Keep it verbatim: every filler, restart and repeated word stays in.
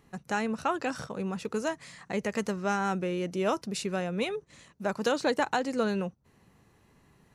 שנתיים אחר כך, או משהו כזה, הייתה כתבה בידיעות, בשבעה ימים, והכותרת שלה הייתה, אל תתלוננו.